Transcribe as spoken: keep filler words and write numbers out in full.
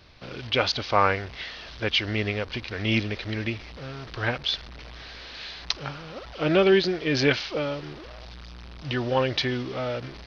uh, justifying that you're meeting a particular need in a community, uh, perhaps. Uh, another reason is if um, you're wanting to um,